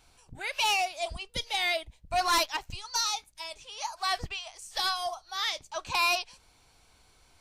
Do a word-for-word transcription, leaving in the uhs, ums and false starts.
We're married, and we've been married for like a few months, and he loves me so much, okay?